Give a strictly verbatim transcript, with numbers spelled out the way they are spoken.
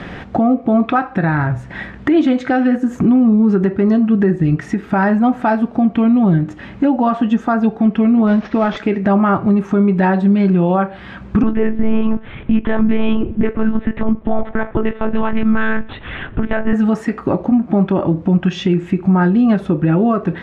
com o ponto atrás. Tem gente que às vezes não usa, dependendo do desenho que se faz, não faz o contorno antes. Eu gosto de fazer o contorno antes, porque eu acho que ele dá uma uniformidade melhor pro desenho, e também depois você tem um ponto para poder fazer o arremate, porque às vezes você, como o ponto, o ponto cheio fica uma linha sobre a outra,